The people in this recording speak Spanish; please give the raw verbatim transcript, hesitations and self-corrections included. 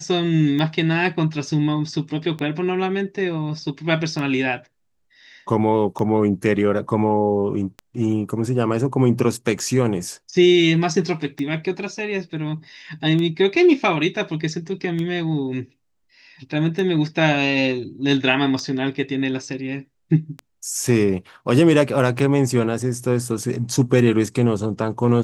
son más que nada contra su, mo- su propio cuerpo normalmente o su propia personalidad. como, como interior, como, in- y, ¿cómo se llama eso? Como introspecciones. Sí, es más introspectiva que otras series, pero a mí creo que es mi favorita porque siento que a mí me gu- realmente me gusta el, el drama emocional que tiene la serie. Sí. Oye, mira, que ahora que mencionas esto, estos eh, superhéroes que no son tan conocidos,